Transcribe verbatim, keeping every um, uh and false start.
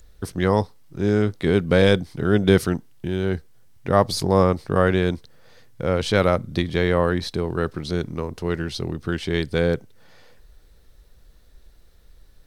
from y'all. Yeah, good, bad, or indifferent. You know, drop us a line, write in. Uh, shout out to D J R. He's still representing on Twitter, so we appreciate that.